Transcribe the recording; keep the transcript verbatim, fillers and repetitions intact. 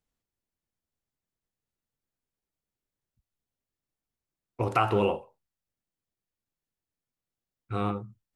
哦，大多了。嗯，